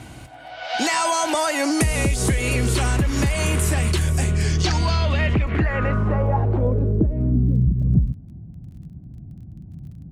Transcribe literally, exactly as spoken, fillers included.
Now I'm on your mainstream, trying to maintain. Ay, you always complain and say I do the same.